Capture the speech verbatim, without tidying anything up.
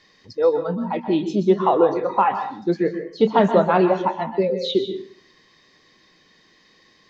我觉得我们还可以继续讨论这个话题，就是去探索哪里的海岸更有趣。